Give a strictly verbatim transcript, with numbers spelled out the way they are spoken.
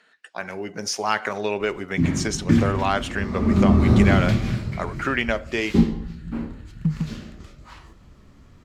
I know we've been slacking a little bit. We've been consistent with our live stream, but we thought we'd get out a, a recruiting update.